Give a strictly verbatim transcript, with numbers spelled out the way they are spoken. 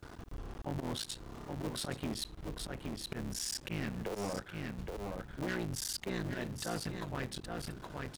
almost almost looks like he's looks like he's been skinned or skinned or wearing skin that doesn't quite doesn't quite